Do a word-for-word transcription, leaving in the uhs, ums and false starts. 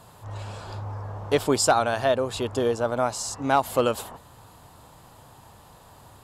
If we sat on her head, all she'd do is have a nice mouthful of